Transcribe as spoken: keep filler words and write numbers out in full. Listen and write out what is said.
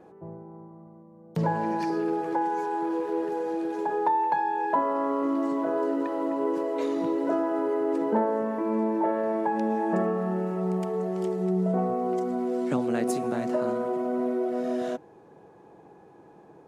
让我们来敬拜他。